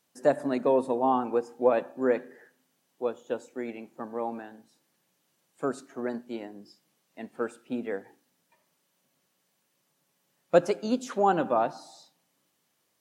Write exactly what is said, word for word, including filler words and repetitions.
This definitely goes along with what Rick was just reading from Romans, First Corinthians, and First Peter. But to each one of us,